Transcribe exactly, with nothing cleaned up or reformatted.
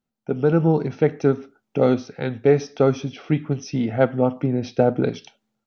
The minimal effective dose and best dosage frequency have not been established.